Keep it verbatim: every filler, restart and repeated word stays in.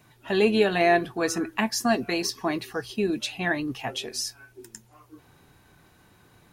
Heligoland was an excellent base point for huge herring catches.